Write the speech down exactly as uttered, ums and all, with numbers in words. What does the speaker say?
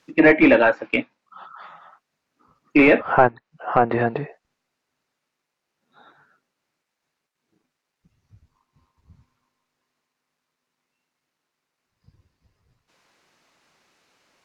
Security लगा सके। Clear? हाँ हाँ जी हाँ जी।